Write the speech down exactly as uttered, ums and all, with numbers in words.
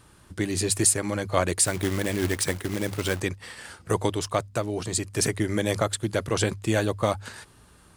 tyypillisesti semmoinen kahdeksankymmentä yhdeksänkymmentä prosentin rokotuskattavuus, niin sitten se kymmenen kaksikymmentä prosenttia, joka